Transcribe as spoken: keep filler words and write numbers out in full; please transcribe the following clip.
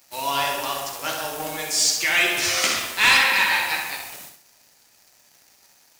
I love to let a woman skate.